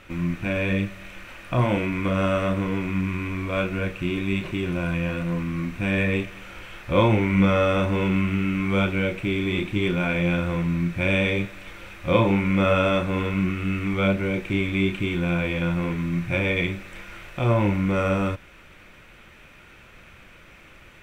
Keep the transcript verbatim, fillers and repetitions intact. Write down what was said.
Hey, Om Hum Vajrakili Kilaya Hum Hey, Om Hum Vajrakili Kilaya Hum Hey, Om Hum Vajrakili Kilaya Hum Hey, Om